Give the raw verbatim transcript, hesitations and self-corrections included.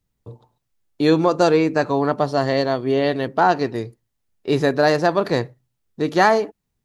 Y un motorista con una pasajera viene, páquete, y se trae, ¿sabes por qué? De que hay